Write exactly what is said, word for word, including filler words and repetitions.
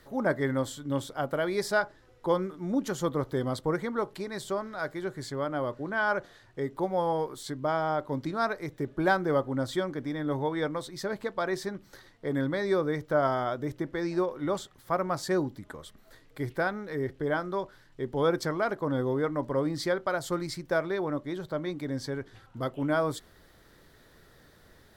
Una que nos, nos atraviesa con muchos otros temas. Por ejemplo, ¿quiénes son aquellos que se van a vacunar? Eh, ¿Cómo se va a continuar este plan de vacunación que tienen los gobiernos? Y sabés que aparecen en el medio de, esta, de este pedido los farmacéuticos, que están eh, esperando eh, poder charlar con el gobierno provincial para solicitarle, bueno, que ellos también quieren ser vacunados.